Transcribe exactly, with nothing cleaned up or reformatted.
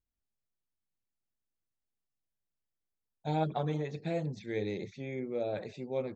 Um, I mean, it depends really. If you uh, if you want to